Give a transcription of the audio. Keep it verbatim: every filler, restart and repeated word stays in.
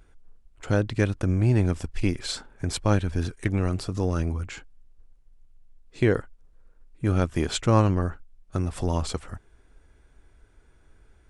tried to get at the meaning of the piece in spite of his ignorance of the language. Here, you have the astronomer and the philosopher.